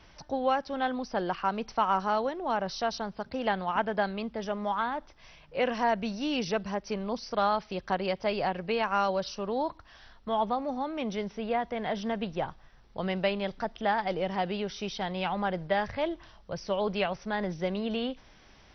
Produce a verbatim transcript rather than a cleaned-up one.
قواتنا المسلحة مدفع هاون ورشاشا ثقيلا وعددا من تجمعات إرهابيي جبهة النصرة في قريتي أربيعة والشروق، معظمهم من جنسيات أجنبية. ومن بين القتلى الإرهابي الشيشاني عمر الداخل والسعودي عثمان الزميلي